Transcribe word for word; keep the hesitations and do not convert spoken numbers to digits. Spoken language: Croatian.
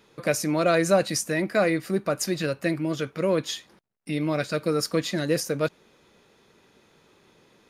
kad si mora izaći iz tenka i flipat switch da tank može proći i moraš tako da skoči na ljestve baš